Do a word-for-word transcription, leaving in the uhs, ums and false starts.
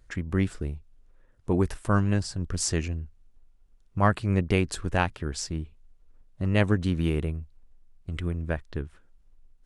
briefly, but with firmness and precision, marking the dates with accuracy, and never deviating into invective.